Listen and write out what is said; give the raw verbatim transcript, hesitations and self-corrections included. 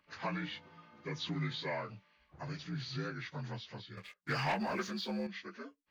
kann ich dazu nicht sagen. Aber jetzt bin ich sehr gespannt, was passiert. Wir haben alle Fenstermondstücke.